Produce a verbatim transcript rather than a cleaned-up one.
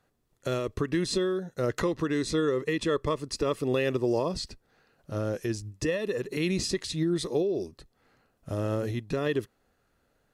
uh, producer, uh, co-producer of H R Pufnstuf and Land of the Lost, uh, is dead at eighty-six years old. Uh, he died of